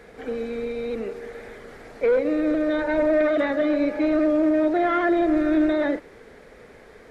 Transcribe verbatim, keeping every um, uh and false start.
إن أول بيت